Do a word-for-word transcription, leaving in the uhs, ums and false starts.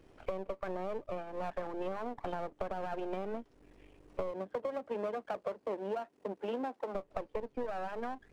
junto con él en la reunión con la doctora Gaby Neme. Eh, nosotros los primeros catorce días cumplimos como cualquier ciudadano